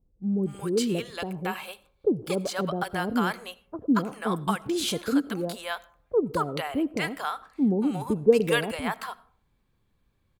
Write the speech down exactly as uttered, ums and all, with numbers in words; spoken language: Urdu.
مجھے لگتا ہے کہ جب اداکار نے اپنا آڈیشن ختم کیا تو ڈائریکٹر کا منہ بگڑ گیا تھا۔